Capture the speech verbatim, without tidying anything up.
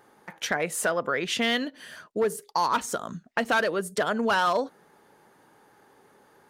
Trice celebration was awesome. I thought it was done well.